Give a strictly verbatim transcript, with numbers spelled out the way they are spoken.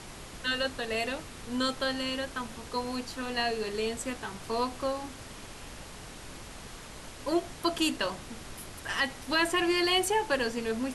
No lo tolero. No tolero tampoco mucho la violencia, tampoco. Un poquito. Puede ser violencia, pero si no es muy